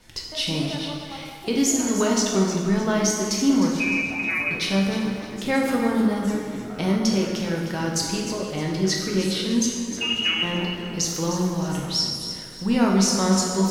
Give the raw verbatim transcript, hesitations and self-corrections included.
to change. It is in the West where we realize the teamwork, each other, care for one another, and take care of God's people and His creations and His flowing waters. We are responsible